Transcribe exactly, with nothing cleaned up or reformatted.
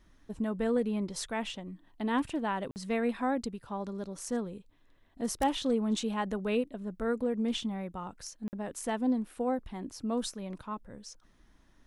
with nobility and discretion, and after that it was very hard to be called a little silly, especially when she had the weight of the burglared missionary box and about seven and fourpence, mostly in coppers.